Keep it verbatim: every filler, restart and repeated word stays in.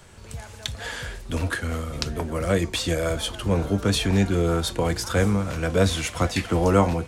Donc, euh, donc voilà, et puis euh, surtout un gros passionné de sport extrême. À la base, je pratique le roller moi